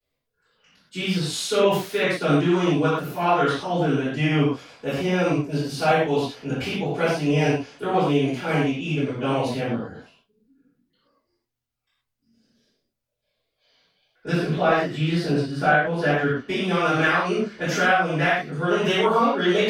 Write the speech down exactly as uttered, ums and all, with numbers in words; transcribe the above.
Jesus is so fixed on doing what the Father has called him to do that him, his disciples, and the people pressing in, there wasn't even time to eat a McDonald's hamburger. This implies that Jesus and his disciples, after being on the mountain and traveling back to Capernaum, they were hungry.